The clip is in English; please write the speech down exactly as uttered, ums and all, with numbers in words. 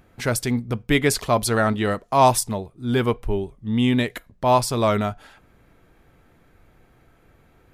Interesting, the biggest clubs around Europe, Arsenal, Liverpool, Munich, Barcelona,